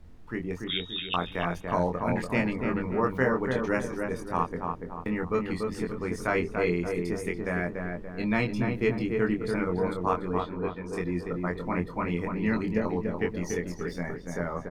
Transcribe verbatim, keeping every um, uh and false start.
previous, previous podcast called Understanding Urban Warfare, which addresses this topic. In your book, you specifically cite a statistic that in nineteen fifty, thirty percent of the world's population lived in cities, but by twenty twenty, it had nearly doubled to fifty-six percent. So